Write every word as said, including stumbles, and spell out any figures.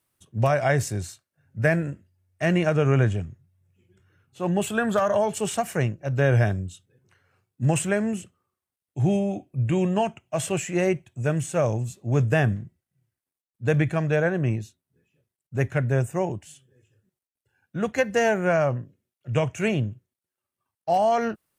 by ISIS than any other religion. So Muslims are also suffering at their hands. Muslims who do not associate themselves with them, they become their enemies. They cut their throats. Look at their um, doctrine. All